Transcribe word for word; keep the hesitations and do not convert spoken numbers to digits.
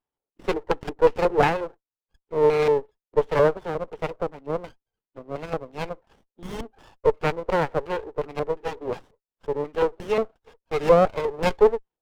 y se nos complicó otros lados. Eh, los trabajos se van a empezar hasta mañana, mañana en la mañana, y estamos trabajando y terminando en dos días. Pero en dos días sería el miércoles